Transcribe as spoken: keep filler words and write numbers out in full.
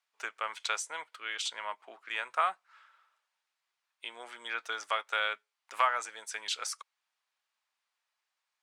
typem wczesnym, który jeszcze nie ma pół klienta i mówi mi, że to jest warte dwa razy więcej niż Escort.